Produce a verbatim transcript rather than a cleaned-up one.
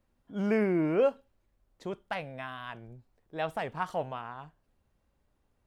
หรือชุดแต่งงานแล้วใส่ผ้าขาวม้า